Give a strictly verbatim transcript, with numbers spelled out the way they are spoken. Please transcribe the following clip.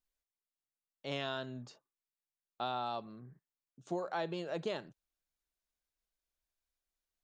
and um, for I mean, again,